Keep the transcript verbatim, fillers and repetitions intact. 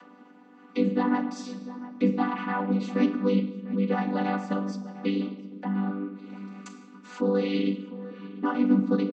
Is that, is that how we shrink? We, we don't let ourselves be um, fully, not even fully